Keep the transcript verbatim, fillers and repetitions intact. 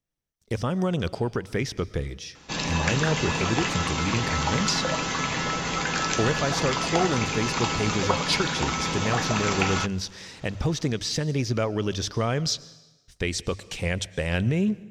If I'm running a corporate Facebook page, am I now prohibited from deleting comments? Or if I start trolling Facebook pages of churches denouncing their religions and posting obscenities about religious crimes, Facebook can't ban me?